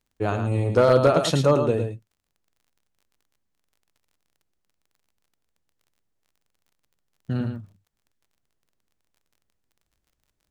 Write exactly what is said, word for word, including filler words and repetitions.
يعني ده ده اكشن ده ولا ايه؟ مم.